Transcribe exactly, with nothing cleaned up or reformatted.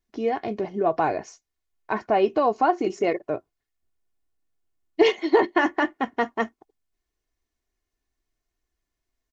líquida, entonces lo apagas. Hasta ahí todo fácil, ¿cierto?